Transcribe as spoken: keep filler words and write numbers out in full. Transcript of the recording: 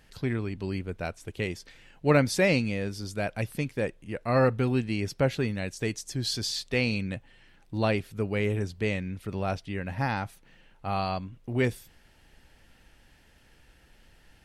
clearly believe that that's the case. What I'm saying is, is that I think that our ability, especially in the United States, to sustain life the way it has been for the last year and a half, um, with